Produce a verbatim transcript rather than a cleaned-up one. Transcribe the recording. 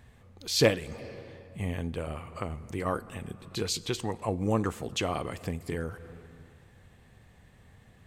setting and uh, uh, the art, and it just just a wonderful job, I think, there.